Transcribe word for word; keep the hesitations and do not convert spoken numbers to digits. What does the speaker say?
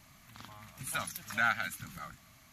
So that has the value.